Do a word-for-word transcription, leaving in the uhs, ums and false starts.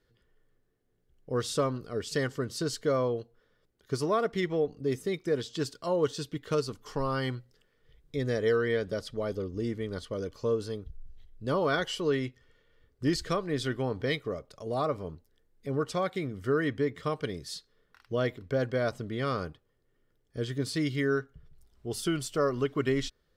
or some or San Francisco, because a lot of people, they think that it's just, oh, it's just because of crime in that area. That's why they're leaving. That's why they're closing. No, actually, these companies are going bankrupt, a lot of them. And we're talking very big companies like Bed Bath and Beyond. As you can see here, we'll soon start liquidation